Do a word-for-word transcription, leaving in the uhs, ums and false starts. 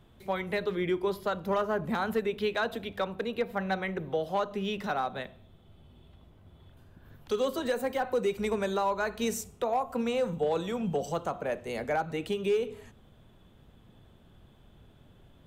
Point है तो video को सर थोड़ा सा ध्यान से देखिएगा, क्योंकि कंपनी के फंडामेंट बहुत ही खराब है। तो दोस्तों जैसा कि आपको देखने को मिल रहा होगा कि स्टॉक में वॉल्यूम बहुत अप रहते हैं। अगर आप देखेंगे